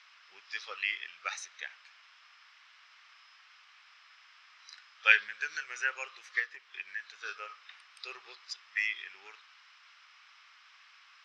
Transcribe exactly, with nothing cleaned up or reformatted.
وتضيفها للبحث بتاعك. طيب من ضمن المزايا برضو في كاتب ان انت تقدر تربط بالوورد